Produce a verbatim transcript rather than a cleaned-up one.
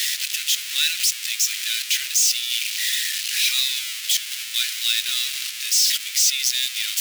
potential lineups and things like that, and try to see how people might line up this coming season. You know,